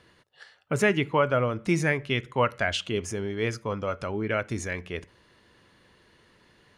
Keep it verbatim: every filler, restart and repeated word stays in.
Az egyik oldalon tizenkét kortárs képzőművész gondolta újra a tizenkét